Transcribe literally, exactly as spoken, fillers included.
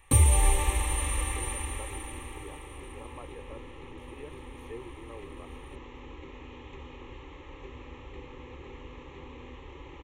Gran varietat d'indústries i seu d'una urbà.